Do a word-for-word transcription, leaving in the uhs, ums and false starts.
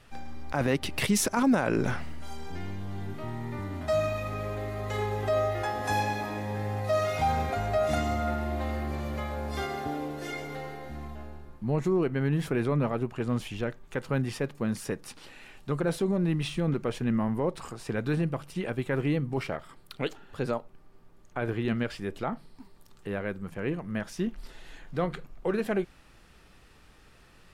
avec Chris Arnall. Bonjour et bienvenue sur les ondes de Radio Présence Figeac quatre-vingt-dix-sept point sept. Donc la seconde émission de Passionnément Vôtre, c'est la deuxième partie avec Adrien Bochard. Oui, présent. Adrien, merci d'être là. Et arrête de me faire rire, merci. Donc, au lieu de faire le...